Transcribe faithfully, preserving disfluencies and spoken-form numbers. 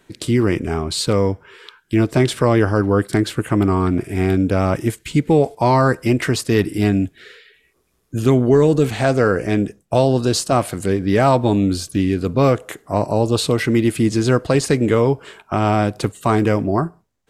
key right now. So, you know, thanks for all your hard work. Thanks for coming on. And uh, if people are interested in the world of Heather and all of this stuff, the, the albums, the the book, all, all the social media feeds, is there a place they can go uh, to find out more?